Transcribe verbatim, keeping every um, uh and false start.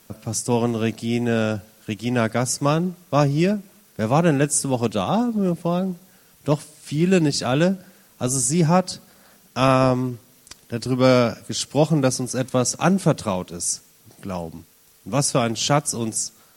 Pastorin Regine, Regina Gassmann war hier. Wer war denn letzte Woche da, wenn wir fragen? Doch viele, nicht alle. Also sie hat ähm, darüber gesprochen, dass uns etwas anvertraut ist im Glauben. Und was für ein Schatz uns